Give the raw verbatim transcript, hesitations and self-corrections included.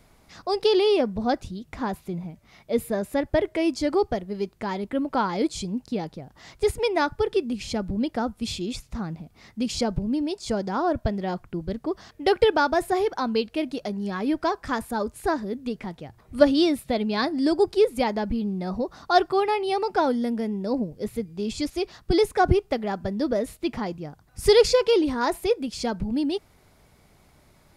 उनके लिए यह बहुत ही खास दिन है। इस अवसर पर कई जगहों पर विविध कार्यक्रमों का आयोजन किया गया, जिसमें नागपुर की दीक्षा भूमि का विशेष स्थान है। दीक्षा भूमि में चौदह और पंद्रह अक्टूबर को डॉक्टर बाबा साहेब आम्बेडकर के अनुयायियों का खासा उत्साह देखा गया। वहीं इस दरमियान लोगों की ज्यादा भीड़ न हो और कोरोना नियमों का उल्लंघन न हो, इस उद्देश्य से पुलिस का भी तगड़ा बंदोबस्त दिखाई दिया। सुरक्षा के लिहाज से दीक्षा भूमि में